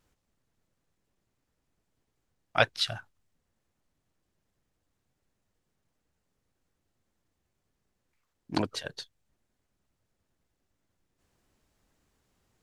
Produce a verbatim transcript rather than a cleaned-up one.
अच्छा। अच्छा अच्छा।